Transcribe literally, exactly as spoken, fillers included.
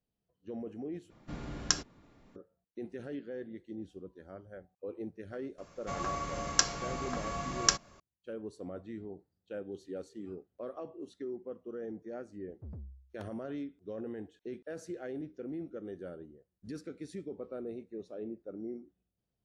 जो मजमूई इंतहाई गैर यकीनी सूरत हाल है और इंतहाई अबतर हालात, चाहे वो माशी हो, चाहे वो समाजी हो, चाहे वो सियासी हो। और अब उसके ऊपर तुरे इम्तियाज ये कि हमारी गवर्नमेंट एक ऐसी आईनी तरमीम करने जा रही है जिसका किसी को पता नहीं कि उस आईनी तरमीम